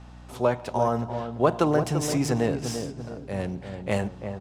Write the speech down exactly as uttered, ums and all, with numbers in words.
reflect on what the Lenten season is, and and and